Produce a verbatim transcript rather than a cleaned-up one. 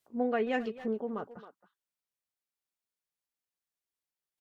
뭔가 이야기 궁금하다.